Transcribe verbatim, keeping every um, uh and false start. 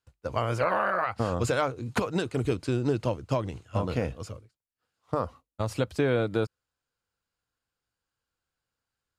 Man så, uh. Och sen, ja, nu kan du ut, nu tar vi tagning. Okay. Och så, liksom. huh. Han släppte ju det